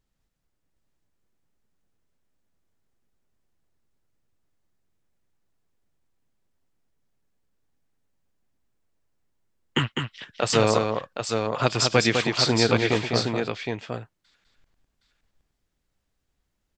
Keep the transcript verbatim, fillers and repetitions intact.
Also, also hat es bei dir funktioniert auf jeden Fall. Funktioniert auf jeden Fall.